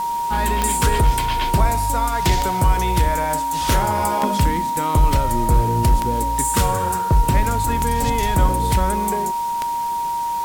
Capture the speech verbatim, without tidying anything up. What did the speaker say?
in this bitch. West side, get the money, yeah, that's for sure. Streets don't love you, better respect the code. Ain't no sleeping in on Sunday.